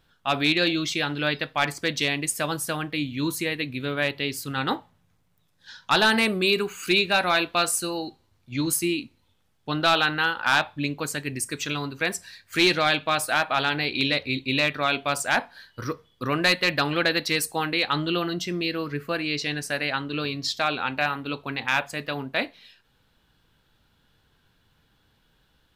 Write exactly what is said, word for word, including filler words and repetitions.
ఆ వీడియో చూసి అందులో అయితే పార్టిసిపేట్ చేయండి. సెవెన్ సెవెంటీ యూసీ అయితే గివ్ అవే అయితే ఇస్తున్నాను. అలానే మీరు ఫ్రీగా royal pass UC పొందాలన్న app link వచ్చేసరికి డిస్క్రిప్షన్లో ఉంది friends. Free royal pass app అలానే ఇలై ఇలైట్ రాయల్ పాస్ యాప్ రెండు అయితే డౌన్లోడ్ అయితే చేసుకోండి. అందులో నుంచి మీరు రిఫర్ చేసైనా సరే అందులో ఇన్స్టాల్ అంటే అందులో కొన్ని యాప్స్ అయితే ఉంటాయి.